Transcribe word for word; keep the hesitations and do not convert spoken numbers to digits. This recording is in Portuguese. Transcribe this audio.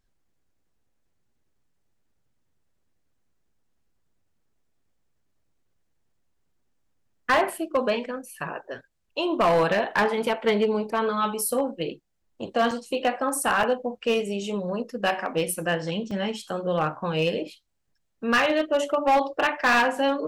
Aí ficou bem cansada. Embora a gente aprende muito a não absorver. Então a gente fica cansada porque exige muito da cabeça da gente, né? Estando lá com eles. Mas depois que eu volto para casa, eu